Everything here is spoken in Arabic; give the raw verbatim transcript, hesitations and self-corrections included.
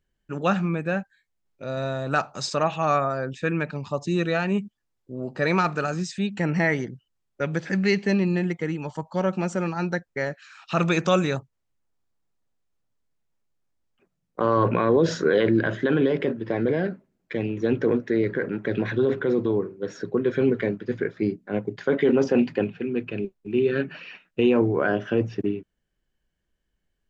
الوهم ده. آه لا الصراحة الفيلم كان خطير يعني، وكريم عبد العزيز فيه كان هايل. طب بتحب ايه تاني نيللي كريم؟ افكرك مثلا عندك آه، حرب ايطاليا. اه، ما بص الافلام اللي هي كانت بتعملها كان زي انت قلت، هي ك- كانت محدوده في كذا دور، بس كل فيلم كانت بتفرق فيه. انا كنت فاكر مثلا كان فيلم كان ليها هي وخالد سليم.